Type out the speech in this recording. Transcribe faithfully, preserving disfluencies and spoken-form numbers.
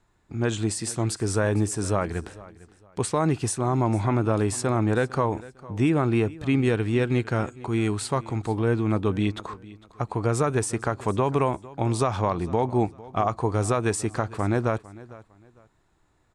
Medžlis Islamske zajednice Zagreb. Poslanik Islama Muhammed alejhi selam je rekao: divan li je primjer vjernika koji je u svakom pogledu na dobitku. Ako ga zadesi kakvo dobro, on zahvali Bogu, a ako ga zadesi kakva nedaća,